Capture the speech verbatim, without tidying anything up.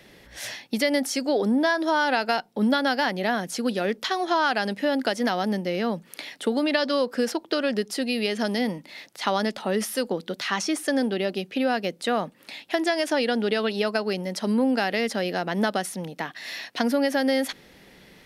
이제는 지구 온난화가, 온난화가 아니라 지구 열탕화라는 표현까지 나왔는데요. 조금이라도 그 속도를 늦추기 위해서는 자원을 덜 쓰고 또 다시 쓰는 노력이 필요하겠죠. 현장에서 이런 노력을 이어가고 있는 전문가를 저희가 만나봤습니다. 방송에서는